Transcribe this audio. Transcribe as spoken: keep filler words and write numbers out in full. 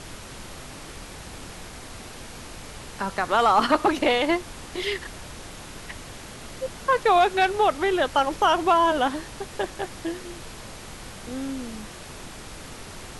เอากลับแล้วเหรอโอเคถ้าเกิดว่าเงินหมดไม่เหลือตังค์สร้างบ้านล่ะอืม